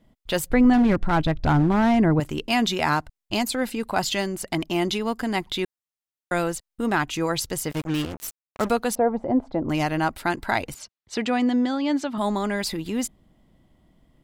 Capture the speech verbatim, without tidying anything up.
Just bring them your project online or with the Angie app, answer a few questions, and Angie will connect you with pros who match your specific needs. Or book a service instantly at an upfront price. So join the millions of homeowners who use